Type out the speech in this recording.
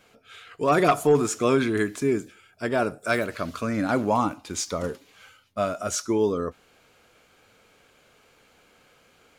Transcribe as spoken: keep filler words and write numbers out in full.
Well, I got full disclosure here too. I gotta, I gotta come clean. I want to start uh, a school or